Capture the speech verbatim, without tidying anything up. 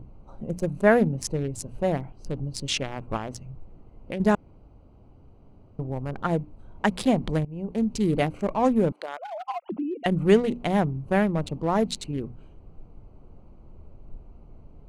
"It's a very mysterious affair," said Missus Shadd, rising. "And I, woman, I, I can't blame you. Indeed, after all you have done, and really am very much obliged to you.